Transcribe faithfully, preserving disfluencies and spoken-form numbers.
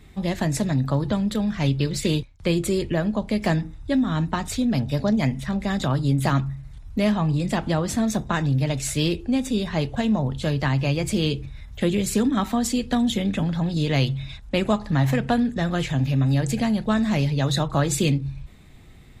嘅一份新聞稿當中係表示，嚟自兩國嘅近一萬八千名嘅軍人參加咗演習。呢一項演習有三十八年嘅歷史，呢一次係規模最大嘅一次。隨住小馬科斯當選總統以嚟，美國同埋菲律賓兩個長期盟友之間嘅關係係有所改善。